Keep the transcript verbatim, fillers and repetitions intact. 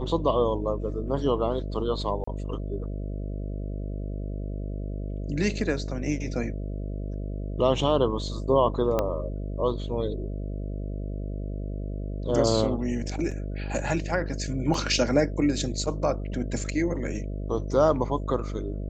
مصدق أوي والله بجد، دماغي وجعاني بطريقة صعبة في الوقت ده. ليه كده يا اسطى؟ من ايه طيب؟ لا مش عارف، بس صداع كده عاوز شوية. بس آه. وبيتهيألي- هل في حاجه كانت في مخك شغلاك كل ده عشان تصدع من التفكير ولا ايه؟ كنت قاعد بفكر في